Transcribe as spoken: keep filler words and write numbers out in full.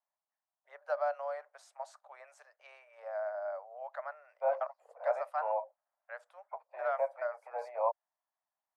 بيبدأ بقى ان هو يلبس ماسك وينزل ايه آه، وهو كمان يعرف كذا فن. عرفته؟ طلع في